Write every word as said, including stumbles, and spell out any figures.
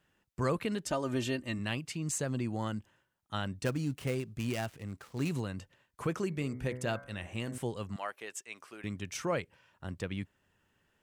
broke into television in nineteen seventy-one on W K B F in Cleveland, quickly being picked up in a handful of markets, including Detroit on W.